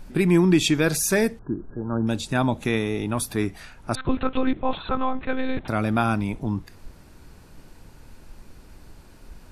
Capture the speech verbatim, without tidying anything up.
Primi undici versetti, se noi immaginiamo che i nostri ascoltatori possano anche avere tra le mani un